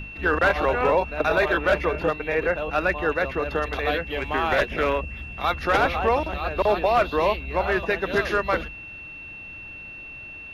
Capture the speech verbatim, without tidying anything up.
Your retro, bro. I like your retro Terminator. I like your retro Terminator. With your retro. I'm trash, bro. No mod, bro. You want me to take a picture of my